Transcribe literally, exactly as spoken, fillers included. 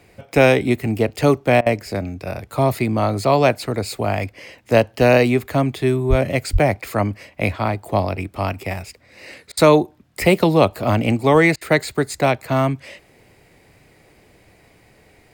Uh, you can get tote bags and uh, coffee mugs, all that sort of swag that uh, you've come to uh, expect from a high-quality podcast. So take a look on inglorious trek experts dot com.